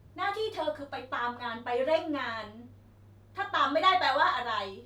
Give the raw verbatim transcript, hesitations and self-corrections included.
หน้าที่เธอคือไปตามงานไปเร่งงานถ้าตามไม่ได้แปลว่าอะไร